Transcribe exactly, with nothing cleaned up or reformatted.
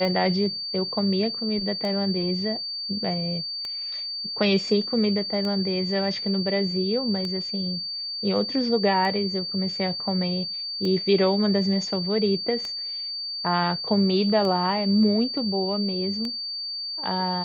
verdade, eu comia comida tailandesa, é, conheci comida tailandesa, eu acho que no Brasil, mas assim, em outros lugares eu comecei a comer e virou uma das minhas favoritas. A comida lá é muito boa mesmo.